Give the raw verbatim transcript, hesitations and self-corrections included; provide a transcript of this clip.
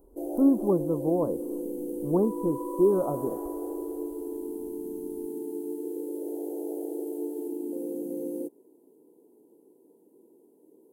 Whose was the voice? Whence his fear of it?